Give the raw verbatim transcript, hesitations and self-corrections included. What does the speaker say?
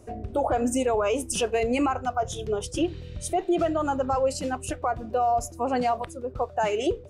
duchem zero waste, żeby nie marnować żywności. Świetnie będą nadawały się na przykład do stworzenia owocowych koktajli,